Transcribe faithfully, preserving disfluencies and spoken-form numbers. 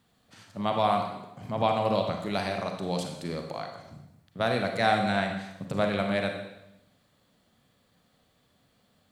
No mä vaan, mä vaan odotan, kyllä Herra tuo sen työpaikan. Välillä käy näin, mutta välillä meidät